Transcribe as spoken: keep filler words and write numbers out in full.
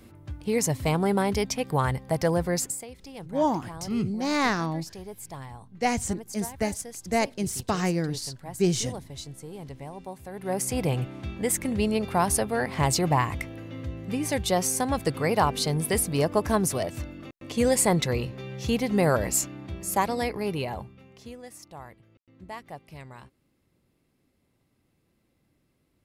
Here's a family-minded Tiguan that delivers safety and practicality Want now. Understated style. That's an ins- that's, that inspires vision. Fuel efficiency and available third-row seating, this convenient crossover has your back. These are just some of the great options this vehicle comes with: keyless entry, heated mirrors, satellite radio, keyless start, backup camera,